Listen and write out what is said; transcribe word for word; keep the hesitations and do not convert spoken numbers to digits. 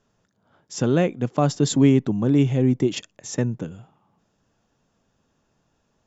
select the fastest way to Malay Heritage Centre